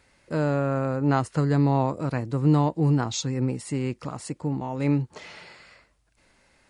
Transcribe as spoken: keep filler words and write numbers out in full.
E, nastavljamo redovno u našoj emisiji Klasiku molim.